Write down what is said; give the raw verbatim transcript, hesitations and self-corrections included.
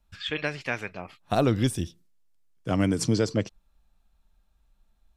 Schön, dass ich da sein darf. Hallo, grüß dich. Damian, jetzt muss ich erstmal